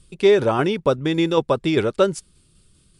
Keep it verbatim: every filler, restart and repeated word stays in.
કે રાણી પદ્મિનીનો પતિ રતન